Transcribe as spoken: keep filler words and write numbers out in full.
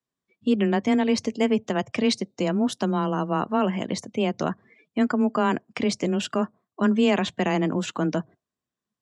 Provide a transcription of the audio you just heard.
Hiidon-nationalistit levittävät kristittyjä mustamaalaavaa valheellista tietoa, jonka mukaan kristinusko on vierasperäinen uskonto,